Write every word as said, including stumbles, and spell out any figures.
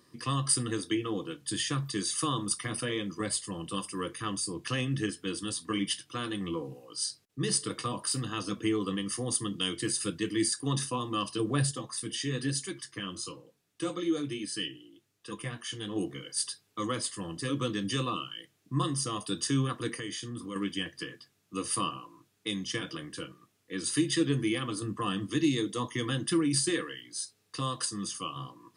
Clarkson has been ordered to shut his farm's cafe and restaurant after a council claimed his business breached planning laws. Mister Clarkson has appealed an enforcement notice for Diddley Squad Farm after West Oxfordshire District Council, W O D C, took action in August. A restaurant opened in July, months after two applications were rejected. The farm, in Chatlington, is featured in the Amazon Prime Video documentary series, Clarkson's Farm.